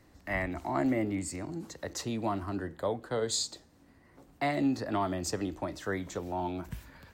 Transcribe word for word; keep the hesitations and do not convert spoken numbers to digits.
an Ironman New Zealand, a T one hundred Gold Coast, and an Ironman seventy point three Geelong